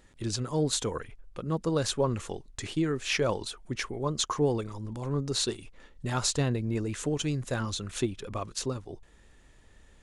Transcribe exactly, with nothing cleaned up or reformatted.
It is an old story, but not the less wonderful, to hear of shells which were once crawling on the bottom of the sea, now standing nearly fourteen thousand feet above its level.